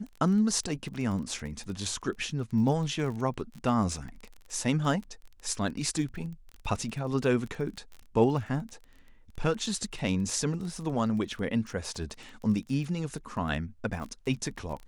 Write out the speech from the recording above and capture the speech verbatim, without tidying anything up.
unmistakably answering to the description of Monsieur Robert Darzac. Same height, slightly stooping, putty-coloured overcoat, bowler hat. Purchased a cane similar to the one in which we're interested on the evening of the crime about eight o'clock